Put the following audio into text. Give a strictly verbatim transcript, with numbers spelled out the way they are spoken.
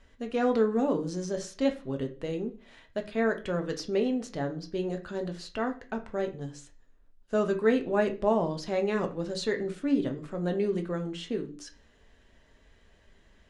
The Guelder rose is a stiff wooded thing, the character of its main stems being a kind of stark uprightness, though the great white balls hang out with a certain freedom from the newly grown shoots.